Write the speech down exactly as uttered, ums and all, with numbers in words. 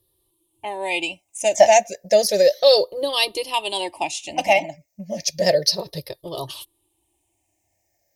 Alrighty. So, so that's, those are the, oh, no, I did have another question. Okay. On a much better topic. Well,